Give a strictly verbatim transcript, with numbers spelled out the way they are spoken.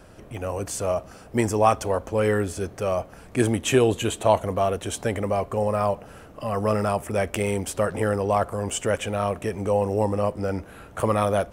You know, it's uh, means a lot to our players. It uh, gives me chills just talking about it, just thinking about going out, uh, running out for that game, starting here in the locker room, stretching out, getting going, warming up, and then coming out of that